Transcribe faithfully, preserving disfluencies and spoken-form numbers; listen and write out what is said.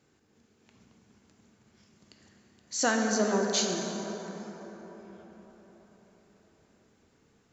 Сами замолчи.